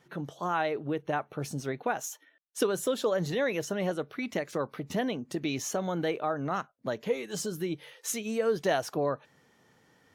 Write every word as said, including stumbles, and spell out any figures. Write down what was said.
comply with that person's request. So with social engineering, if somebody has a pretext or pretending to be someone they are not, like, hey, this is the C E O's desk, or